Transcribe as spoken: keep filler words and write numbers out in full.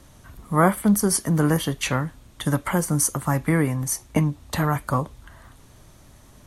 References in the literature to the presence of Iberians in Tarraco